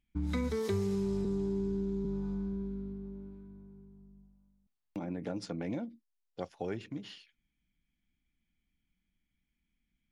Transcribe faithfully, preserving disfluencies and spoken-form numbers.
Eine ganze Menge. Da freue ich mich.